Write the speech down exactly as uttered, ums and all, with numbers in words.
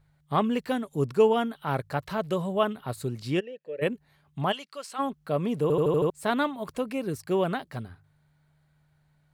ᱟᱢ ᱞᱮᱠᱟᱱ ᱩᱫᱜᱟᱹᱣᱟᱱ ᱟᱨ ᱠᱟᱛᱷᱟ ᱫᱚᱦᱚᱣᱟᱱ ᱟᱹᱥᱩᱞ ᱡᱤᱭᱟᱹᱞᱤ ᱠᱚᱨᱮᱱ ᱢᱟᱹᱞᱤᱠ ᱠᱚ ᱥᱟᱶ ᱠᱟᱹᱢᱤ ᱫᱚ ᱥᱟᱱᱟᱢ ᱚᱠᱛᱚ ᱜᱮ ᱨᱟᱹᱥᱠᱟᱹᱣᱟᱱᱟᱜ ᱠᱟᱱᱟ ᱾